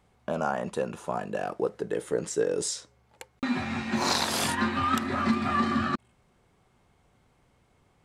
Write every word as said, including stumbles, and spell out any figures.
and I intend to find out what the difference is.